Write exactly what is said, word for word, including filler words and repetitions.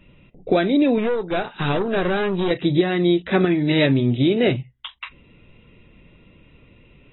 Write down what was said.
Kwa nini uyoga hauna rangi ya kijani kama mimea mingine?